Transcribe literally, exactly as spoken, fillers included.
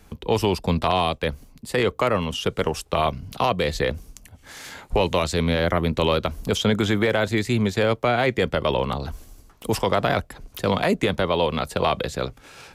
osuuskunta-aate, se ei ole kadonnut, se perustaa A B C-huoltoasemia ja ravintoloita, jossa nykyisin viedään siis ihmisiä jopa äitienpäivälounalle. Uskokaa tai älkää. Siellä on äitienpäivälounaat siellä A B C:llä.